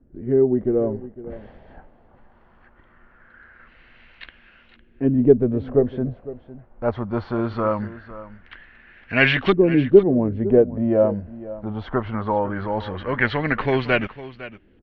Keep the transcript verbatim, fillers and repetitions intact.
Here we could, um, and you get the description. That's what this is. Um, and as you click on these different ones, you get the um, the description of all of these also. Okay, so I'm going to close that.